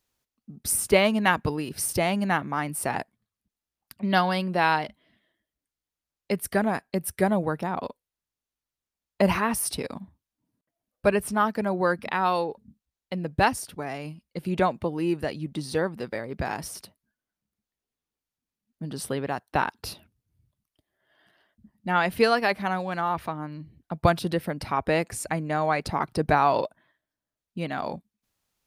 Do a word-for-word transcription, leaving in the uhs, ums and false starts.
staying in that belief, staying in that mindset, knowing that it's gonna, it's gonna work out. It has to, but it's not gonna work out in the best way if you don't believe that you deserve the very best. And just leave it at that. Now, I feel like I kind of went off on a bunch of different topics. I know I talked about, you know,